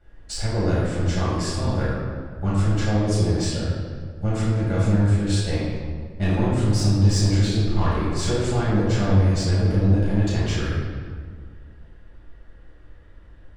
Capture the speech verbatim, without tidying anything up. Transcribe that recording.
Have a letter from Charlie's father, one from Charlie's minister, one from the governor of your state, and one from some disinterested party certifying that Charlie has never been in the penitentiary.